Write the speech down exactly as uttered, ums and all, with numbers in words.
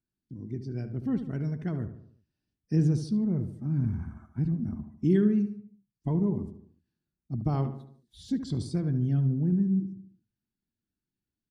We'll get to that. But first, right on the cover is a sort of, uh, I don't know, eerie photo of about six or seven young women